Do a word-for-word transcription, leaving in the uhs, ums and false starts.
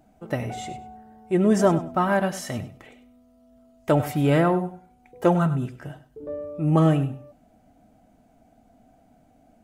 protege e nos ampara sempre. Tão fiel, tão amiga, Mãe